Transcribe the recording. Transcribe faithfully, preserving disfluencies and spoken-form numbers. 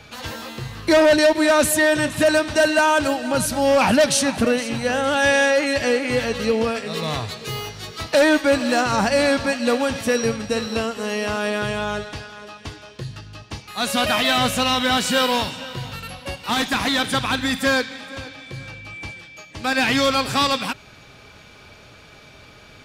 قول يا ابو ياسين انت المدلال ومسموح لك شتري يا ويلي اي بالله اي بالله وانت المدلال يا يا يا اسعد تحيه والسلام يا شيرو. هاي تحيه بجمع الميتين من عيون الخال محمد.